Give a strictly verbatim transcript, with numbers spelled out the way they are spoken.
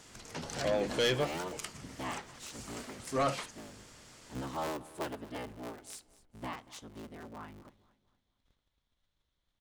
All in favour? Thrust. And the hollow foot of a dead horse, that shall be their wine.